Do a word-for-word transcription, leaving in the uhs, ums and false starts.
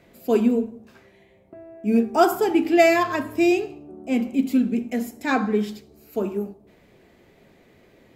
for you. You will also declare a thing and it will be established for you.